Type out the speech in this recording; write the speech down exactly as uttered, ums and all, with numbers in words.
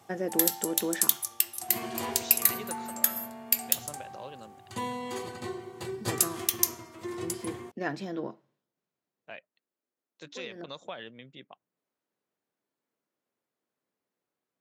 那再多多多少？便宜的可能两三百刀就能买。一百刀，人民币两千多。哎，这这也不能换人民币吧？